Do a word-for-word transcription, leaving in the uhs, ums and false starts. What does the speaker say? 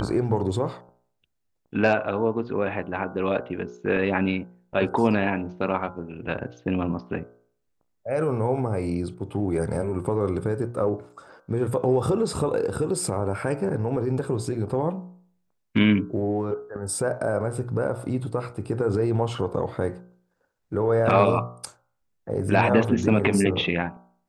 جزئين برضو صح؟ لا، هو جزء واحد لحد دلوقتي بس، يعني بس أيقونة يعني الصراحة في السينما المصرية. قالوا ان هم هيظبطوه، يعني قالوا الفتره اللي فاتت او مش الف... هو خلص خل... خلص على حاجه ان هم الاثنين دخلوا السجن طبعا. امم. وكان السقا ماسك بقى في ايده تحت كده زي مشرط او حاجه، اللي هو يعني ايه، اه. عايزين الأحداث نعرف لسه ما الدنيا لسه. كملتش يعني.